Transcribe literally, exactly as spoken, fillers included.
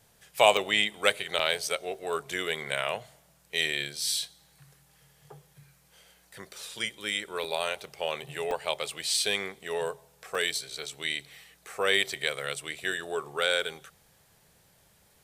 Father, we recognize that what we're doing now is completely reliant upon your help as we sing your praises, as we pray together, as we hear your word read and